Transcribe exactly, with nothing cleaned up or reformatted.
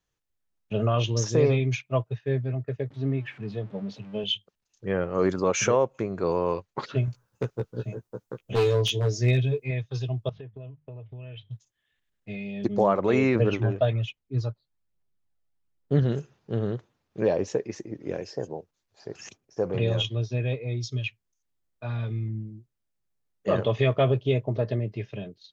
Para nós, lazer é irmos para o café, beber um café com os amigos, por exemplo, ou uma cerveja. Yeah, ou ir ao shopping, ou... Sim, sim. Para eles, lazer é fazer um passeio pela, pela floresta. É, tipo ar livre. Montanhas. Exato. Uhum, uhum. Yeah, isso, é, isso, yeah, isso é bom. Isso é, isso é bem. Para eles, lazer é, é isso mesmo. Um, pronto, yeah. Ao fim e ao cabo aqui é completamente diferente.